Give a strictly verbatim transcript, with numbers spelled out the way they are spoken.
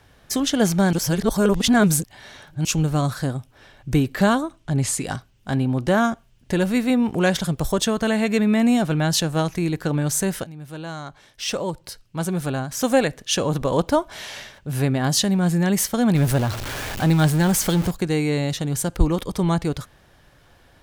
ניצול של הזמן, לא יכול לו בשנמז, אין שום דבר אחר. בעיקר הנסיעה. אני מודה, תל אביבים, אולי יש לכם פחות שעות על ההגה ממני, אבל מאז שעברתי לקרמי יוסף, אני מבלה שעות. מה זה מבלה? סובלת שעות באוטו, ומאז שאני מאזינה לספרים, אני מבלה. אני מאזינה לספרים תוך כדי שאני עושה פעולות אוטומטיות.